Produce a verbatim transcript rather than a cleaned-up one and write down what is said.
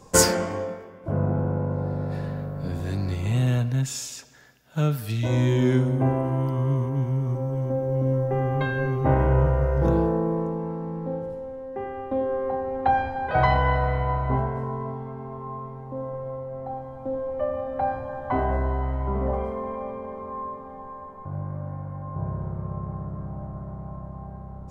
The nearness of you.